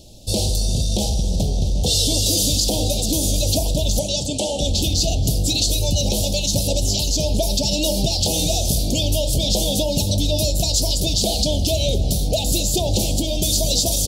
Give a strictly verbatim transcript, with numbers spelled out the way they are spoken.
Du kriegst nicht gut, da ist Blut in der Kocht und ich vor dir auf den Boden krieche. Zieh die Schwingung in den Hand, wenn ich fest, damit ich endlich irgendwann keine Luft mehr kriege. Benutz mich nur so lange, wie du willst, dann schmeiß mich weg und geh. Es ist okay für mich, weil ich weiß,